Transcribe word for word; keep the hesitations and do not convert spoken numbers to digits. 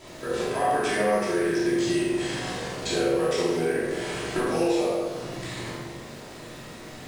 Proper geometry is the key to retrofitting your pole top.